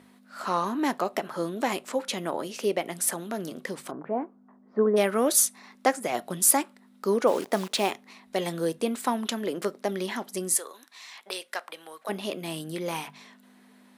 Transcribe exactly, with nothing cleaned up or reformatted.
Khó mà có cảm hứng và hạnh phúc cho nổi khi bạn đang sống bằng những thực phẩm rác. Julia Rose, tác giả cuốn sách Cứu rỗi tâm trạng và là người tiên phong trong lĩnh vực tâm lý học dinh dưỡng, đề cập đến mối quan hệ này như là